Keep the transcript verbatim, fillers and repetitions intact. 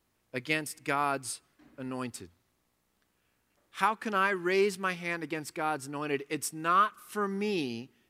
against God's anointed. How can I raise my hand against God's anointed? It's not for me